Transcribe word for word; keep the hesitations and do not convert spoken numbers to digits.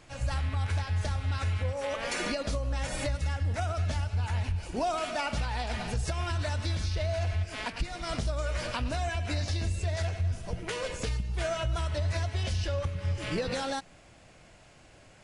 You're gonna